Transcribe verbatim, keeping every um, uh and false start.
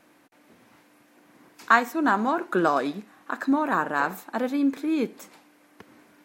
Aeth hwnna mor gloi ac mor araf ar yr un pryd.